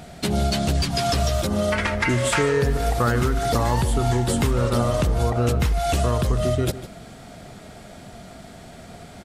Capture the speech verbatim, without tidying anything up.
पीछे private shops, books वगैरह और प्रॉपर्टी के